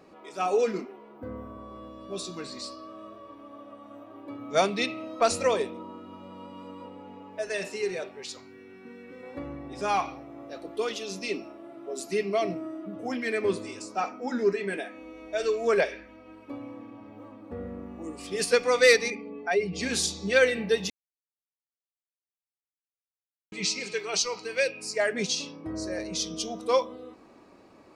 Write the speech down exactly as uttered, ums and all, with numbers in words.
Sa ulo. Most resist. Vëndin pastrojeni. Edhe e thiri atë person. I tha, e kuptoj që s'din, po s'din më në kulmin e mosdijes. Ta ullu rrimin e, edhe ullaj. Kur fliste profeti, a i gjys njërin dë gjithë. I shifte nga shokët e vetë si armiq, se ishin që këto,